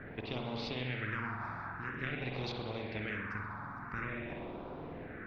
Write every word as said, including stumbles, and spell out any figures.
mettiamo un seme, vediamo, gli alberi crescono lentamente, però